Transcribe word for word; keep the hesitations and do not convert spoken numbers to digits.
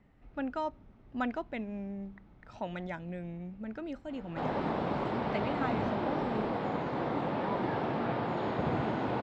มันก็มันก็เป็นของมันอย่างหนึ่งมันก็มีข้อดีของมันอย่างหนึ่งแต่ที่ไทยเขาก็คือ